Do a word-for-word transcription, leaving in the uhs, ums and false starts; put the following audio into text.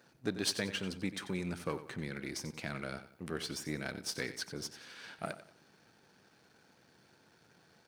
the distinctions between the folk communities in Canada versus the United States, because uh,